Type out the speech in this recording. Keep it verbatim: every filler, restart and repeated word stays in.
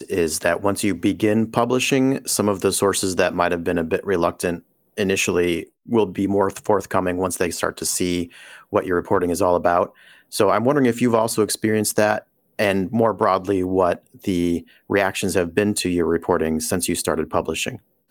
is that once you begin publishing, some of the sources that might have been a bit reluctant initially will be more forthcoming once they start to see what your reporting is all about. So I'm wondering if you've also experienced that, and more broadly, what the reactions have been to your reporting since you started publishing.